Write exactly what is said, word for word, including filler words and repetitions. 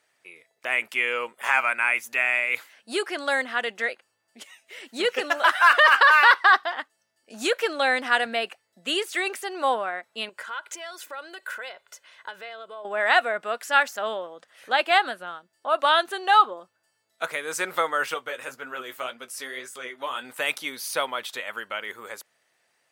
Thank you. Have a nice day. You can learn how to drink. You can. You can learn how to make these drinks and more in Cocktails from the Crypt, available wherever books are sold, like Amazon or Barnes and Noble. Okay, this infomercial bit has been really fun, but seriously, one, thank you so much to everybody who has